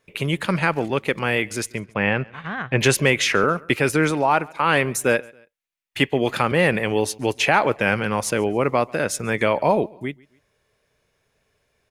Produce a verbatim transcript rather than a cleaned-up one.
can you come have a look at my existing plan uh-huh. and just make sure? Because there's a lot of times that people will come in and we'll we'll chat with them and I'll say, well, what about this? And they go, oh, we